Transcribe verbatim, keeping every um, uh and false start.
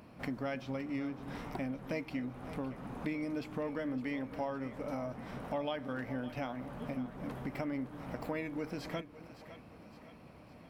Congratulate you and thank you for being in this program and being a part of uh, our library here in town and becoming acquainted with this country.